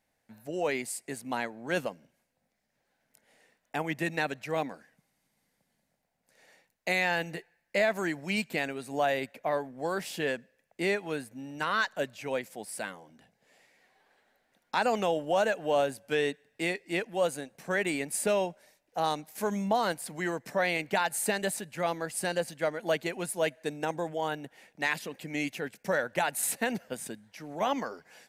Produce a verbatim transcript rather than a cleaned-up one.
voice is my rhythm. And we didn't have a drummer. And every weekend it was like our worship, it was not a joyful sound. I don't know what it was, but it, it wasn't pretty. And so um, for months we were praying, God, send us a drummer, send us a drummer. Like it was like the number one National Community Church prayer. God, send us a drummer.